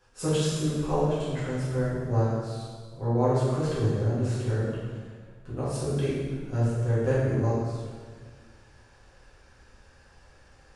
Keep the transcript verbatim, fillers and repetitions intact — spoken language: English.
such as through polished and transparent glass, or waters crystalline and undisturbed, but not so deep as that their bed be lost.